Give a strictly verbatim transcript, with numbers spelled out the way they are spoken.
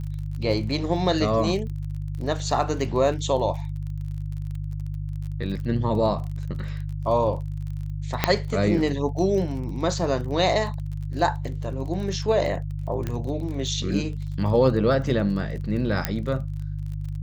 جايبين هما اه، الاتنين نفس عدد اجوان صلاح. الاتنين مع بعض. اه. فحتة ان ايوه. الهجوم مثلا واقع، لا انت الهجوم مش واقع، او الهجوم مش ايه. ما هو دلوقتي لما اتنين لعيبة